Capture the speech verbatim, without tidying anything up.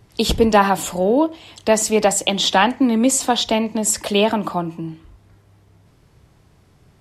Ich bin daher froh, dass wir das entstandene Missverständnis klären konnten.